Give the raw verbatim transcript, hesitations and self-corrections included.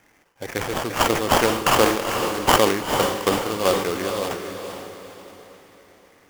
Aquesta observacions són el sòlid que s'encontra de la teoria de la llei.